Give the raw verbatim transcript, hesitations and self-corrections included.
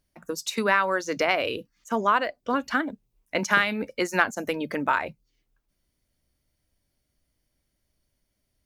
like those two hours a day, it's a lot of, a lot of time. And time is not something you can buy.